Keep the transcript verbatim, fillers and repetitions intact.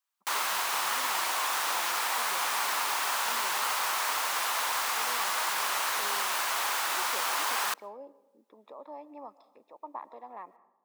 Chối trùng chỗ thôi, nhưng mà cái chỗ con bạn tôi đang làm